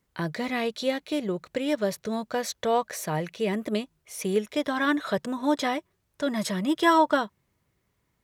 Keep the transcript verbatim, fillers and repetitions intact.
अगर आइकिया के लोकप्रिय वस्तुओं का स्टॉक साल के अंत में सेल के दौरान खत्म हो जाए तो न जाने क्या होगा।